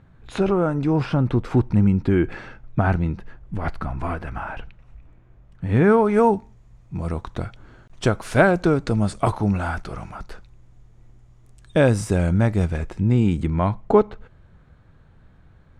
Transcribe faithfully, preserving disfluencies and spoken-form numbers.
Ször olyan gyorsan tud futni, mint ő, mármint Vatkan Valdemár. Jó, jó, morogta, csak feltöltöm az akkumulátoromat. Ezzel megevett négy makkot,